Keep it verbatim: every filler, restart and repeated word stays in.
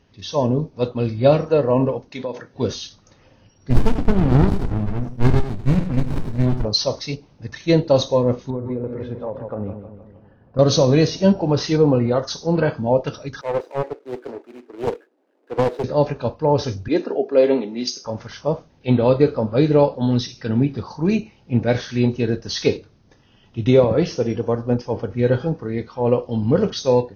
die SANU, wat miljarde rande op Kiba verkoos. Die transaksie met geen tasbare voordele vir Suid-Afrika nie. Daar is alreeds een komma sewe miljard se onregmatige uitgawes aangeteken op hierdie projek, terwyl Suid-Afrika plaaslik beter opleiding en dienste kan verskaf en daardeur kan bydra om ons ekonomie te groei en werksgeleenthede te skep. Die D A huis dat die Departement van Verdediging projek Gale onmiddellik staak